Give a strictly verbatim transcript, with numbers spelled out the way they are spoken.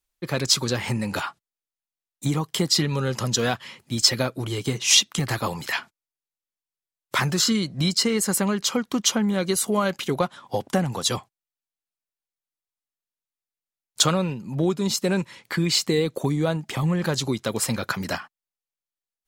가르치고자 했는가? 이렇게 질문을 던져야 니체가 우리에게 쉽게 다가옵니다. 반드시 니체의 사상을 철두철미하게 소화할 필요가 없다는 거죠. 저는 모든 시대는 그 시대의 고유한 병을 가지고 있다고 생각합니다.